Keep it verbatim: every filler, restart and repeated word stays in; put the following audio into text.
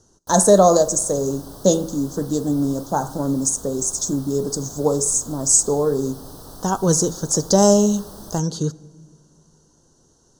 I said all that to say thank you for giving me a platform and a space to be able to voice my story. That was it for today. Thank you